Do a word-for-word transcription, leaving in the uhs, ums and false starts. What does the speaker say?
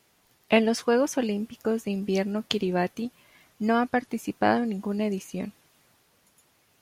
En los Juegos Olímpicos de Invierno Kiribati no ha participado en ninguna edición.